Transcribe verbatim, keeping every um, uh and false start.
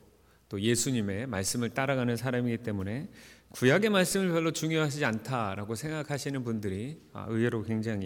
또 예수님의 말씀을 따라가는 사람이기 때문에 구약의 말씀을 별로 중요하지 않다라고 생각하시는 분들이 의외로 굉장히